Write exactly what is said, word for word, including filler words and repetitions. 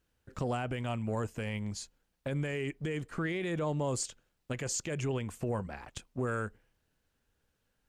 collabing on more things, and they they've created almost like a scheduling format where